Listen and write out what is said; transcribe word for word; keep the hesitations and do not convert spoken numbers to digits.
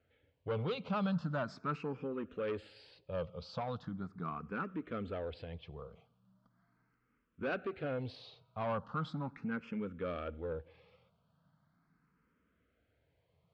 When we come into that special holy place of, of solitude with God, that becomes our sanctuary. That becomes our personal connection with God, where